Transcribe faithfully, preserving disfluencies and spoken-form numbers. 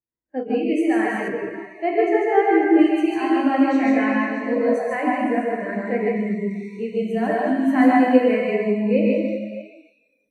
कबीर विस्तार से कभी सरकार यूक्रेन से आने वाले शरणार्थियों को अस्थायी वीजा प्रदान कर रही है। ये वीजा तीन साल के लिए वैध होंगे